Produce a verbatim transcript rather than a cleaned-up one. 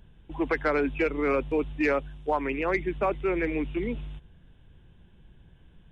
lucru pe care îl cer toți oamenii. Au existat nemulțumiți